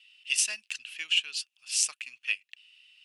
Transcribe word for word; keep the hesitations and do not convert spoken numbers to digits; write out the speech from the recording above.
He sent Confucius a sucking pig.